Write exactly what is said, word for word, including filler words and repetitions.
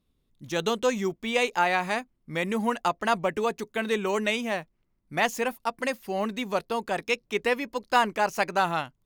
ਜਦੋਂ ਤੋਂ U P ਆਈ ਆਇਆ ਹੈ, ਮੈਨੂੰ ਹੁਣ ਆਪਣਾ ਬਟੂਆ ਚੁੱਕਣ ਦੀ ਲੋੜ ਨਹੀਂ ਹੈ। ਮੈਂ ਸਿਰਫ਼ ਆਪਣੇ ਫ਼ੋਨ ਦੀ ਵਰਤੋਂ ਕਰਕੇ ਕਿਤੇ ਵੀ ਭੁਗਤਾਨ ਕਰ ਸਕਦਾ ਹਾਂ।